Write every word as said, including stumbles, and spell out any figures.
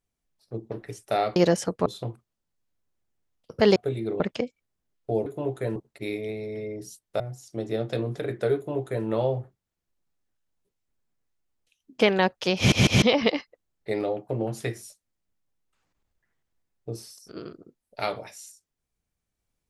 Solo porque está Peligroso por peligroso. peligro. Peligroso. ¿Por qué? Por como que, que estás metiéndote en un territorio como que no, Que no, que. que no conoces. Pues Mm, aguas.